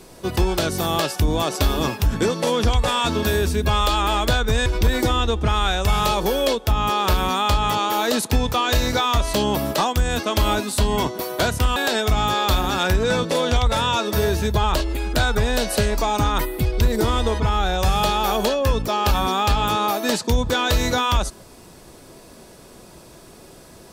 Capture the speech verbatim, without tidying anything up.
Tô nessa situação, eu tô jogado nesse bar, bebendo, ligando pra ela voltar. Escuta aí, garçom, aumenta mais o som. Essa lembra, eu tô jogado nesse bar, bebendo sem parar, ligando pra ela voltar. Desculpe aí, garçom.